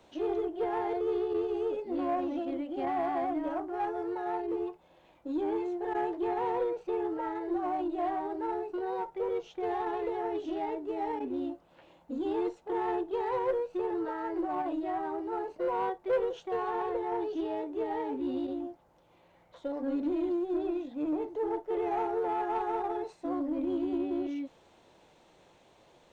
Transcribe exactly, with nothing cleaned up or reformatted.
Жүргәлине жүргәл обалмали, Есть прогер силаноя нас на першталя жадяли. Есть прогер силаноя нас на першталя жадяли. Согриш диту кряла, согриш.